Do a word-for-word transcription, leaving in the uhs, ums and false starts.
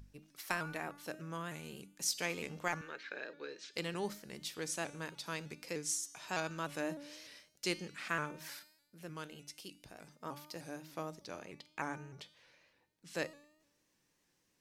found out that my Australian grandmother was in an orphanage for a certain amount of time because her mother didn't have the money to keep her after her father died, and that